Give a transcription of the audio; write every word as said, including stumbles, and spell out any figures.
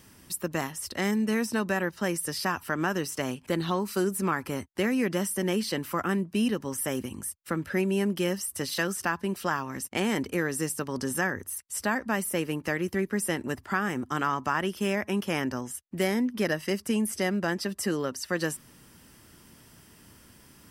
It's the best, and there's no better place to shop for Mother's Day than Whole Foods Market. They're your destination for unbeatable savings. From premium gifts to show-stopping flowers and irresistible desserts. Start by saving thirty-three percent with Prime on all body care and candles. Then get a fifteen stem bunch of tulips for just